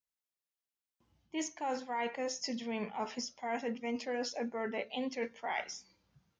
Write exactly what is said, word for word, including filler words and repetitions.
This caused Riker to dream of his past adventures aboard the "Enterprise".